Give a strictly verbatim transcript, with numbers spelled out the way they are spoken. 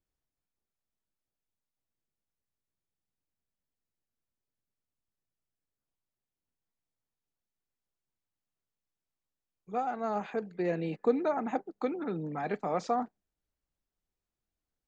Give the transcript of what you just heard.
لا انا احب يعني كل انا احب تكون المعرفه واسعه.